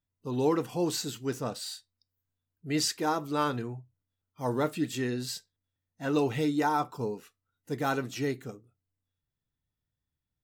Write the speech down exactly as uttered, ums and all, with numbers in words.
The Lord of hosts is with us. Miskav lanu, our refuge is Elohei Yaakov, the God of Jacob.